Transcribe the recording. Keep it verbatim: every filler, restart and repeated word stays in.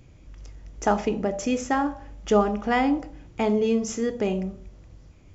Taufik Batisah John Clang and Lim Tze Peng